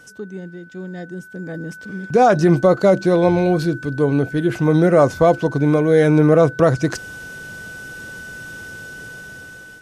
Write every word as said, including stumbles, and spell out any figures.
Studiile giunea din stânga instrument. Da, din păcate eu l-am auzit pe domnul Filip și m-a mirat faptul că dumnealui a enumerat practic